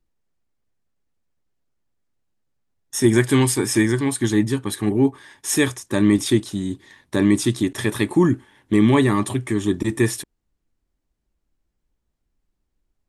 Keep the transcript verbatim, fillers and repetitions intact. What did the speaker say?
C'est exactement ça, c'est exactement ce que j'allais dire parce qu'en gros, certes, t'as le métier qui, t'as le métier qui est très très cool, mais moi, il y a un truc que je déteste